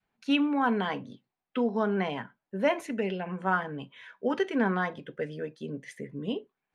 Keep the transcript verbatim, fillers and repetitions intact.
κοίμου ανάγκη του γονέα δεν συμπεριλαμβάνει ούτε την ανάγκη του παιδιού εκείνη τη στιγμή,